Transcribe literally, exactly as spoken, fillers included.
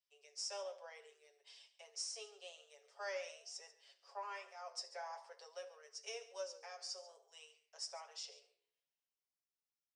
and celebrating and, and singing and praise and crying out to God for deliverance. It was absolutely astonishing.